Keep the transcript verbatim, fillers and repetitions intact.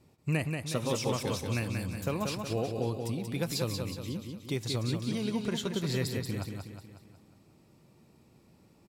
Ναι, ναι, σε αυτό το podcast. Ναι, ναι, ναι. Θέλω να σου πω ότι πήγα στη Θεσσαλονίκη και η Θεσσαλονίκη είχε λίγο περισσότερη ζέστη από την Αθήνα.